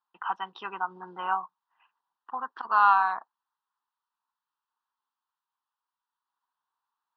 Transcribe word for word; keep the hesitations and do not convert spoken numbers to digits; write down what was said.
가장 기억에 남는데요. 포르투갈